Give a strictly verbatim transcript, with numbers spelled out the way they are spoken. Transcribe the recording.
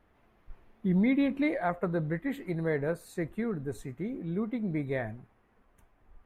Immediately after the British invaders secured the city, looting began.